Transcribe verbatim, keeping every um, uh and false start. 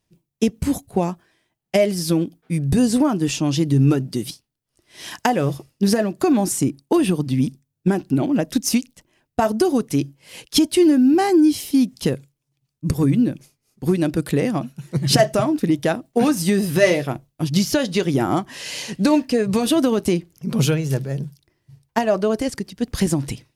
et pourquoi elles ont eu besoin de changer de mode de vie. Alors, nous allons commencer aujourd'hui, maintenant, là tout de suite, par Dorothée, qui est une magnifique brune, brune un peu claire, hein, châtain en tous les cas, aux yeux verts. Je dis ça, je dis rien. Hein. Donc, euh, bonjour Dorothée. Bonjour Isabelle. Alors Dorothée, est-ce que tu peux te présenter ?